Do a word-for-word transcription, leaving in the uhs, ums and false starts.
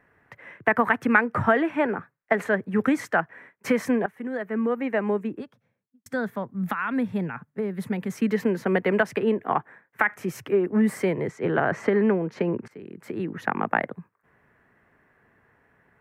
Der går rigtig mange kolde hænder, altså jurister, til sådan at finde ud af, hvad må vi, hvad må vi ikke, i stedet for varme hænder, hvis man kan sige det sådan, som er dem, der skal ind og faktisk øh, udsendes eller sælge nogle ting til, til E U-samarbejdet.